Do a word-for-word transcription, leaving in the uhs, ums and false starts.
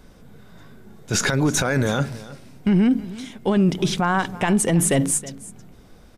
Das kann gut sein, ja. Mhm. Und ich war ganz entsetzt.